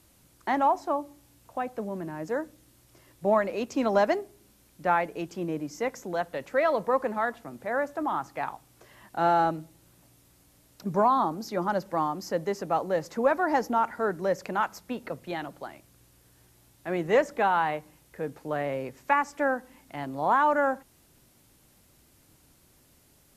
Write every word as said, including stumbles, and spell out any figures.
and also quite the womanizer. Born eighteen eleven, died eighteen eighty-six, left a trail of broken hearts from Paris to Moscow. Um, Brahms, Johannes Brahms, said this about Liszt: whoever has not heard Liszt cannot speak of piano playing. I mean, this guy could play faster and louder.